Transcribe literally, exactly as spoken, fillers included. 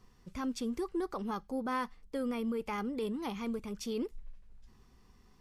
thăm chính thức nước Cộng hòa Cuba từ ngày mười tám đến ngày hai mươi tháng chín.